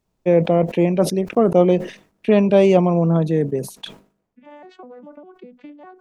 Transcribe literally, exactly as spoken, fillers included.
এটা ট্রেনটা সিলেক্ট করে তাহলে ট্রেনটাই আমার মনে হয় যে বেস্ট।